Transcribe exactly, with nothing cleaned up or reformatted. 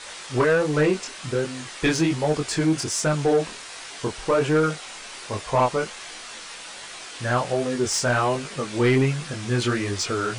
Where late the busy multitudes assembled for pleasure or profit, now only the sound of wailing and misery is heard.